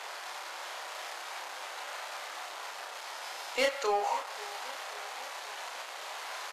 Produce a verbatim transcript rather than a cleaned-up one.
Петух.